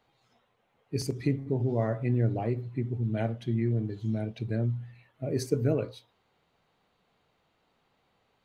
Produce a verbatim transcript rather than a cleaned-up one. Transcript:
It's the people who are in your life, people who matter to you and that you matter to them. Uh, it's the village.